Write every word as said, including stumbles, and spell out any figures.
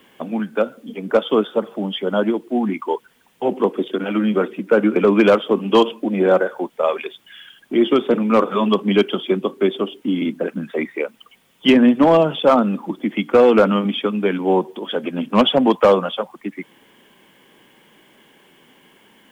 la multa, y en caso de ser funcionario público o profesional universitario de la UDELAR son dos unidades ajustables. Eso es en números redondos mil ochocientos pesos y tres mil seiscientos. Quienes no hayan justificado la no emisión del voto, o sea, quienes no hayan votado, no hayan justificado